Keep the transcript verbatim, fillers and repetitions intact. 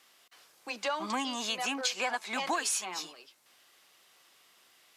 Мы не едим членов любой семьи.